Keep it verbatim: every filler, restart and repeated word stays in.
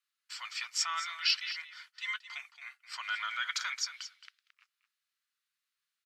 von vier Zahlen geschrieben, die mit Punkten voneinander getrennt sind.